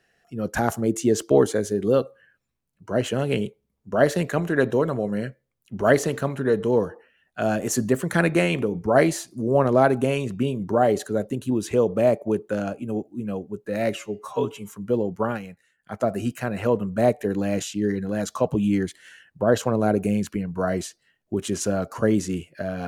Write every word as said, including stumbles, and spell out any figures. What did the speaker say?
you know, Ty from A T S Sports, I said, look, Bryce Young ain't, Bryce ain't coming through that door no more, man. Bryce ain't coming through that door. Uh, it's a different kind of game, though. Bryce won a lot of games being Bryce because I think he was held back with, uh, you know, you know, with the actual coaching from Bill O'Brien. I thought that he kind of held him back there last year. In the last couple years, Bryce won a lot of games being Bryce, which is uh, crazy. Uh,